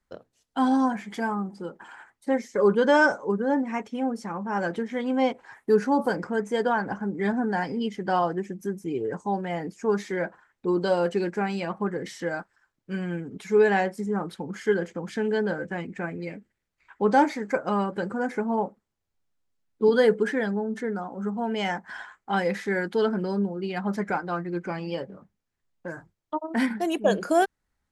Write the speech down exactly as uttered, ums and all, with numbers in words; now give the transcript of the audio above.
的。啊，是这样子，确实，我觉得，我觉得你还挺有想法的，就是因为有时候本科阶段的很人很难意识到，就是自己后面硕士读的这个专业，或者是嗯，就是未来继续想从事的这种深耕的专专业。我当时这呃本科的时候读的也不是人工智能，我是后面啊、也是做了很多努力，然后才转到这个专业的。对。那你本科